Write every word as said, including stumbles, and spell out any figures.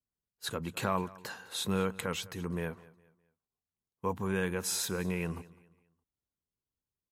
Det ska bli kallt, snö kanske till och med. Var på väg att svänga in.